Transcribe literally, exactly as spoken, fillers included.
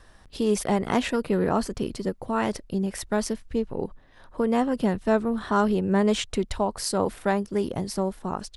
He is an actual curiosity to the quiet, inexpressive people who never can fathom how he managed to talk so frankly and so fast.